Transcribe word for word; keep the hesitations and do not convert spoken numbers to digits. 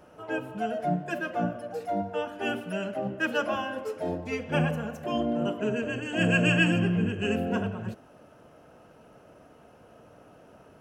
Öffne, öffne bald, ach öffne, öffne bald, die Herzensbrunn, ach öffne bald.